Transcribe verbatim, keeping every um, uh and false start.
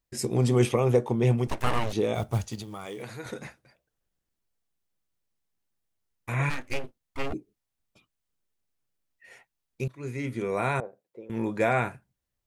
Um dos meus planos é comer muito acarajé a partir de maio. Ah, tem, tem- inclusive lá tem um lugar.